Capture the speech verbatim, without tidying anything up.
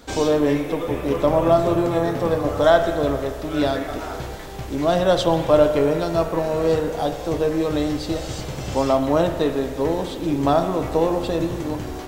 De evento, porque estamos hablando de un evento democrático de los estudiantes y no hay razón para que vengan a promover actos de violencia con la muerte de dos y más los, todos los heridos.